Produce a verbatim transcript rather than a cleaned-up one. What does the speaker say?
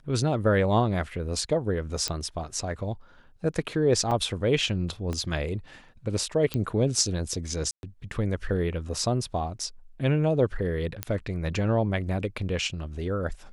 It was not very long after the discovery of the sunspot cycle that the curious observation was made that a striking coincidence existed between the period of the sunspots and another period affecting the general magnetic condition of the Earth.